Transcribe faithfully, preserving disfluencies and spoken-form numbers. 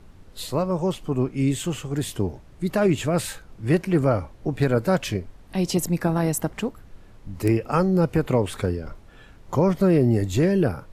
Слава Господу Иисусу Христу! Вітають вас ветліва у передачі Ojciec Mikołaj Ostapczuk, Dy Anna Piotrowska. Кожна неділя